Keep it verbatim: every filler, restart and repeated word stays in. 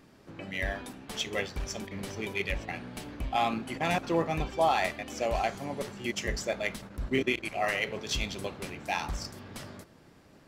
Premiere. She wears something completely different. Um, you kind of have to work on the fly, and so I've come up with a few tricks that like really are able to change the look really fast.